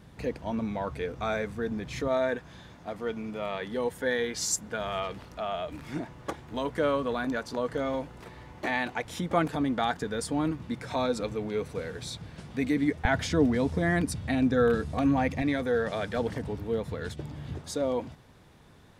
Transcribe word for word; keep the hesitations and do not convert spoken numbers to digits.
kick on the market. I've ridden the Trud, I've ridden the Yo-Face, the um, Loco, the Lanyards Loco, and I keep on coming back to this one because of the wheel flares. They give you extra wheel clearance, and they're unlike any other uh, double kick with wheel flares. So